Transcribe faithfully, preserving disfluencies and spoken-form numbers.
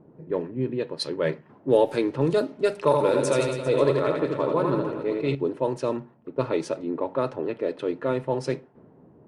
用於呢一個水域。和平統一、一國兩制係我哋解決台灣問題嘅基本方針，亦都係實現國家統一嘅最佳方式。